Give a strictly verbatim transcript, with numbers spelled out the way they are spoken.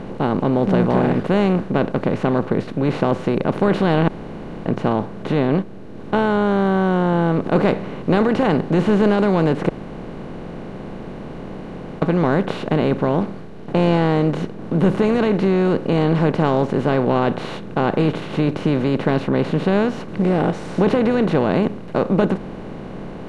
um, a multi-volume okay. thing. But okay, Summer Priest, we shall see. Unfortunately, I don't have until June. Um, okay, number ten. This is another one that's up in March and April. And the thing that I do in hotels is I watch uh, H G T V transformation shows. Yes. Which I do enjoy. Uh, but the